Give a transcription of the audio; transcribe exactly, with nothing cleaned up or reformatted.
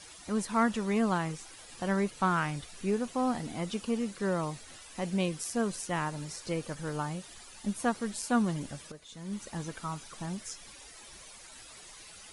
It was hard to realize that a refined, beautiful, and educated girl had made so sad a mistake of her life and suffered so many afflictions as a consequence.